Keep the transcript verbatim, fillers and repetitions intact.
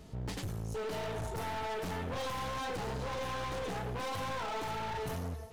So let's ride and ride and ride and ride.